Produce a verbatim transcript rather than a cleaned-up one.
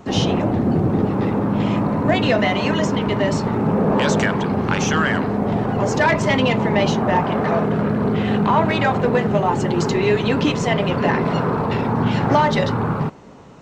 The shield. Radioman, are you listening to this? Yes, Captain. I sure am. I'll start sending information back in code. I'll read off the wind velocities to you, and you keep sending it back. Lodge it.